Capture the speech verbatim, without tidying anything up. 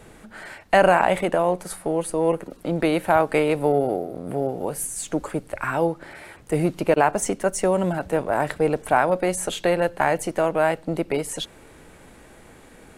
erreichen in der Altersvorsorge im B V G, wo, wo ein Stück weit auch der heutigen Lebenssituation, man hat ja eigentlich die Frauen besser stellen, Teilzeitarbeitende besser.